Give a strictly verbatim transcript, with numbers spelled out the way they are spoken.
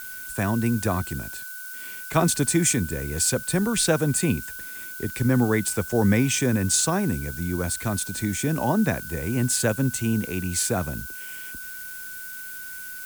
Founding Document. Constitution Day is September seventeenth. It commemorates the formation and signing of the U S Constitution on that day in seventeen eighty-seven.